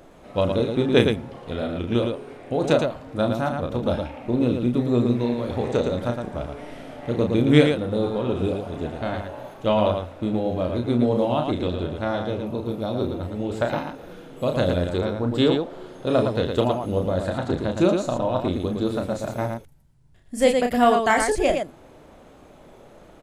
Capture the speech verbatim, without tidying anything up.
Còn cái tuyến tỉnh thì là lực lượng hỗ trợ giám sát và thúc đẩy, cũng như là tuyến trung ương chúng tôi phải hỗ trợ giám sát thúc đẩy. Thế còn tuyến huyện là nơi có lực lượng để triển khai cho quy mô, và cái quy mô đó thì thường triển khai theo chúng tôi khuyến cáo về quy mô xã, có thể là triển khai quân chiếu, tức là có thể chọn một vài xã triển khai trước, sau đó thì quân chiếu sang các xã khác. Dịch bạch hầu tái xuất hiện.